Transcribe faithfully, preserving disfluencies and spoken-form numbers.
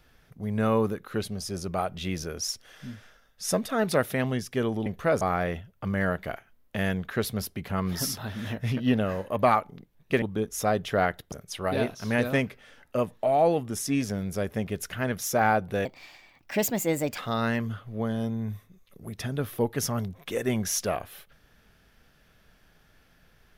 We know that Christmas is about Jesus. Mm. Sometimes our families get a little impressed by America, and Christmas becomes, you know, about getting a bit sidetracked, right? Yes, I mean, yeah. I think of all of the seasons, I think it's kind of sad that Christmas is a time when we tend to focus on getting stuff.